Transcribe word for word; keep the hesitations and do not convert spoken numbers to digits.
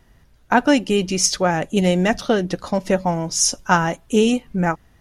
Agrégé d'histoire, il est maître de conférences à Aix-Marseille.